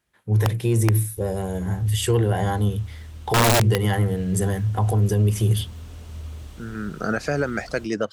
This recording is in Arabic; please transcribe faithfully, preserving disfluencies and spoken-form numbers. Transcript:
وتركيزي في في الشغل بقى يعني قوي جدا، يعني من زمان، اقوى من زمان بكتير. مم، انا فعلا محتاج لي ده